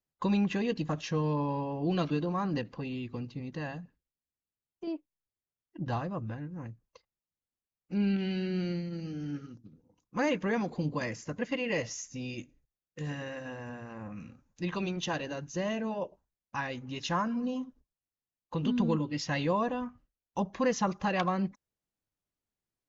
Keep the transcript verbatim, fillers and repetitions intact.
Comincio io, ti faccio una o due domande e poi continui te? Sì, Dai, va bene, dai. Mm, magari proviamo con questa. Preferiresti ehm, ricominciare da zero ai dieci anni con tutto quello mm, che sai ora, oppure saltare avanti